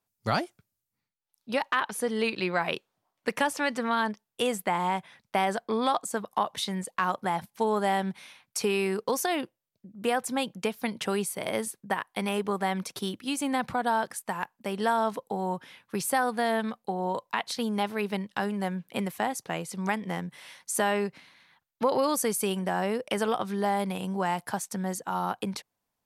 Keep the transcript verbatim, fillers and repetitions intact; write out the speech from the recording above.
Right? You're absolutely right. The customer demand is there. There's lots of options out there for them to also be able to make different choices that enable them to keep using their products that they love, or resell them, or actually never even own them in the first place and rent them. So what we're also seeing, though, is a lot of learning where customers are inter-